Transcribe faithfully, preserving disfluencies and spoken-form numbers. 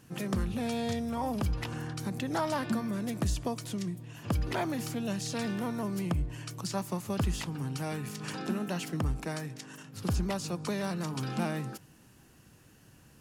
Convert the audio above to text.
In my lane, no. I did not like how my nigga spoke to me. Made me feel like saying no, no me. Cause I fought for this all my life. They don't dash me my guy. So to my up way I will lie.